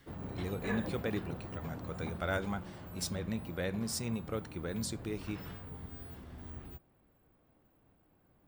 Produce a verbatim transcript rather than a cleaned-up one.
Είναι πιο περίπλοκη η πραγματικότητα. Για παράδειγμα, η σημερινή κυβέρνηση είναι η πρώτη κυβέρνηση η οποία έχει